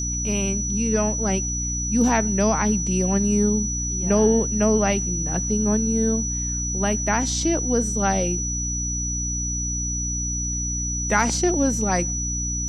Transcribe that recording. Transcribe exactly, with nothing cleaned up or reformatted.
and you don't like you have no I D on you, yeah. no no like nothing on you. Like that shit was like that shit was like